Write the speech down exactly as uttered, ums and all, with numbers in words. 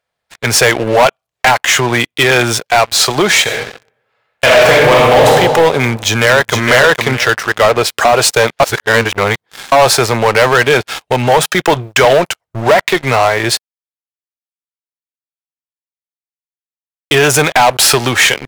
and say, what actually is absolution? And I think what most people in generic American church, regardless, Protestant, Catholicism, whatever it is, what most people don't recognize is an absolution.